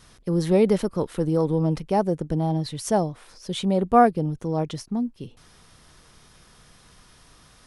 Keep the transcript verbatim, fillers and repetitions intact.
It was very difficult for the old woman to gather the bananas herself, so she made a bargain with the largest monkey.